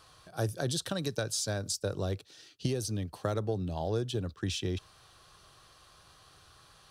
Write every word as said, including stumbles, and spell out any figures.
I, I just kind of get that sense that like he has an incredible knowledge and appreciation